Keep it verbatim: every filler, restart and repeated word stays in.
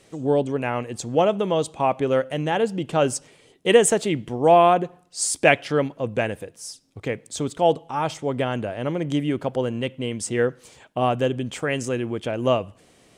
world-renowned. It's one of the most popular, and that is because it has such a broad spectrum of benefits. Okay, so it's called ashwagandha, and I'm going to give you a couple of nicknames here uh, that have been translated, which I love.